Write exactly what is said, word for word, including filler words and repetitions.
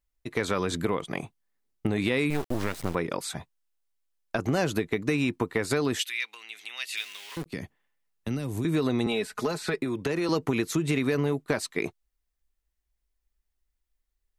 и казалась грозной. Но я ее ужасно боялся. Однажды, когда ей показалось, что я был невнимателен на уроке, она вывела меня из класса и ударила по лицу деревянной указкой.